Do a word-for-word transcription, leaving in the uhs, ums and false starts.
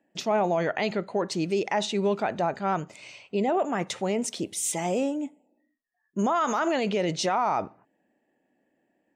Trial lawyer, Anchor Court T V, Ashley Wilcott dot com. You know what my twins keep saying? Mom, I'm going to get a job.